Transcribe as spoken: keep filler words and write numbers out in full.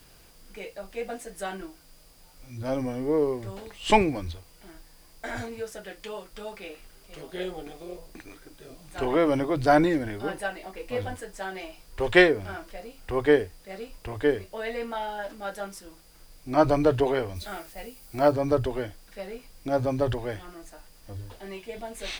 के भन्छ जनु जनु भनेको सुङ भन्छ यो शब्द डो डोके ढोके भनेको ढोके भनेको जाने भनेको जाने ओके के भन्छ जाने ढोके फेरि ढोके फेरि ढोके ओले म म जान्छु ना धन्दा ढोके भन्छ अ फेरि ना धन्दा ढोके फेरि ना धन्दा ढोके भन्नु छ अनि के भन्छ